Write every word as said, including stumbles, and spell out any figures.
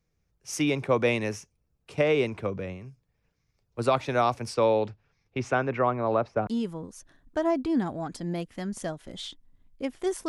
C in Cobain is K in Cobain, was auctioned off and sold. He signed the drawing on the left side. Evils, but I do not want to make them selfish. If this